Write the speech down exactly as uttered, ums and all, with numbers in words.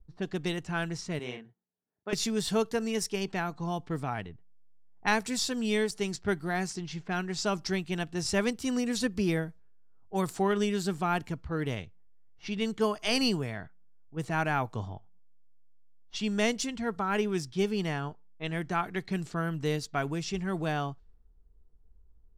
It took a bit of time to set in, but she was hooked on the escape alcohol provided. After some years, things progressed and she found herself drinking up to seventeen liters of beer or four liters of vodka per day. She didn't go anywhere without alcohol. She mentioned her body was giving out, and her doctor confirmed this by wishing her well